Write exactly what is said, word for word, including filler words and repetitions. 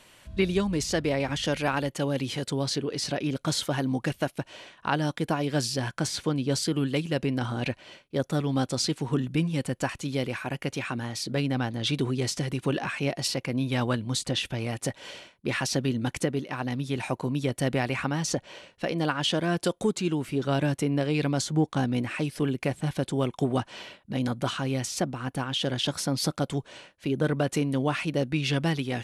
لليوم السابع عشر على التوالي تواصل إسرائيل قصفها المكثف على قطاع غزة، قصف يصل الليل بالنهار يطال ما تصفه البنية التحتية لحركة حماس، بينما نجده يستهدف الأحياء السكنية والمستشفيات. بحسب المكتب الإعلامي الحكومي التابع لحماس، فإن العشرات قتلوا في غارات غير مسبوقة من حيث الكثافة والقوة. بين الضحايا سبعة عشر شخصا سقطوا في ضربة واحدة بجباليا